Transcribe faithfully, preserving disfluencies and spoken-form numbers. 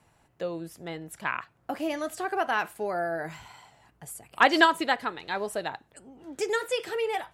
those men's car. Okay, and let's talk about that for a second. I did not see that coming. I will say that. Did not see it coming at